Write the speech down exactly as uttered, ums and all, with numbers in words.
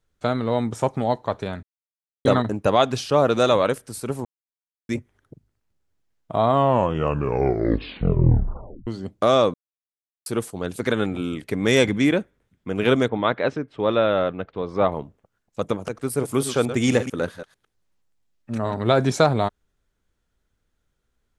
فاهم، اللي هو انبساط مؤقت يعني. طب انا انت بعد الشهر ده لو عرفت تصرفه دي. اه يعني اه جزء. اه تصرفهم، يعني الفكره ان الكميه كبيره من غير ما يكون معاك اسيتس ولا انك توزعهم، فانت محتاج تصرف فلوس عشان تجيلك في الاخر. اه لا دي سهله.